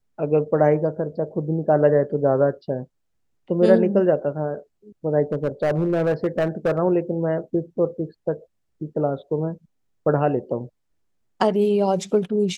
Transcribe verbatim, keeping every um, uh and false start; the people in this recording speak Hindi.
अगर पढ़ाई का खर्चा खुद निकाला जाए तो ज्यादा अच्छा है। तो मेरा हम्म। निकल जाता था पढ़ाई का खर्चा। अभी मैं वैसे टेंथ कर रहा हूँ, लेकिन मैं फिफ्थ और सिक्स तक की क्लास को मैं पढ़ा लेता हूँ। अरे आजकल ट्यूशन